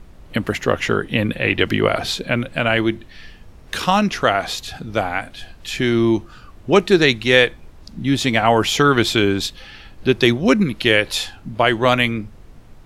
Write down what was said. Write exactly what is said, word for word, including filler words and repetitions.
infrastructure in A W S. And, and I would contrast that to what do they get using our services that they wouldn't get by running